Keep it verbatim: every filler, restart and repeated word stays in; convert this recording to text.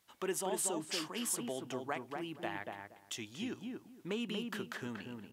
but is also traceable directly back to you, maybe cocooning.